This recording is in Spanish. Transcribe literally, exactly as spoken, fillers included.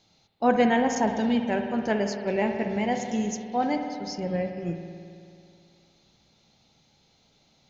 Ordena el asalto militar contra la escuela de enfermeras y dispone su cierre definitivo.